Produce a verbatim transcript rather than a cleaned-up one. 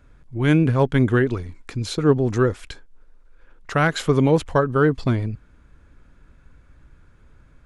Wind helping greatly, considerable drift. Tracks for the most part very plain.